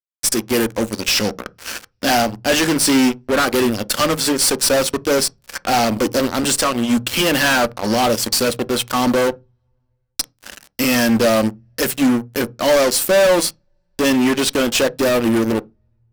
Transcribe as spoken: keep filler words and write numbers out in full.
to get it over the shoulder. Um, as you can see, we're not getting a ton of success with this, um, but I'm just telling you, you can have a lot of success with this combo. And um, if you if all else fails, then you're just going to check down to your little